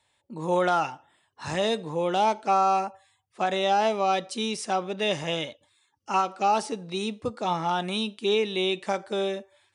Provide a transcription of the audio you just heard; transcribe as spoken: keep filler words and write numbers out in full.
घोड़ा है घोड़ा का पर्यायवाची शब्द है। आकाशदीप कहानी के लेखक